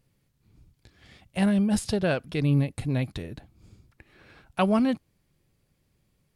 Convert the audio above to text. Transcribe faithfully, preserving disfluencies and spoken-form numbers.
And I messed it up getting it connected. I wanted